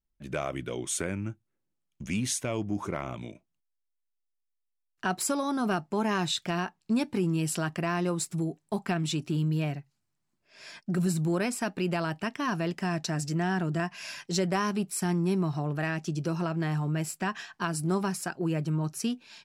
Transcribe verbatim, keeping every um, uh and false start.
Dávidov sen, výstavbu chrámu. Absalónova porážka nepriniesla kráľovstvu okamžitý mier. K vzbure sa pridala taká veľká časť národa, že Dávid sa nemohol vrátiť do hlavného mesta a znova sa ujať moci,